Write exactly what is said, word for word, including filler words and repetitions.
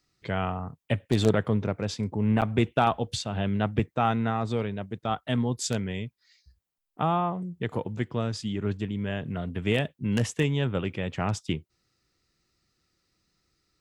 epizoda kontrapressingu nabitá obsahem, nabitá názory, nabitá emocemi a jako obvykle si ji rozdělíme na dvě nestejně veliké části.